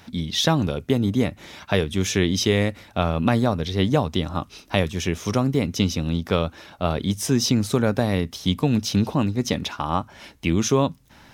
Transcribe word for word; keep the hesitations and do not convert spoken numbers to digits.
以上的便利店，还有就是一些呃卖药的这些药店哈，还有就是服装店进行一个呃一次性塑料袋提供情况的一个检查。比如说